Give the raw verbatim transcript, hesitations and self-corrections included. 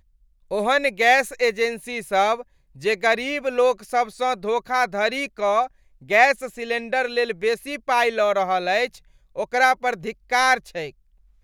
ओहन गैस एजेंसीसभ जे गरीब लोकसभसँ धोखाधड़ी कऽ गैस सिलेंडर लेल बेसी पाइ लऽ रहल अछि ओकरा पर धिक्कार छैक।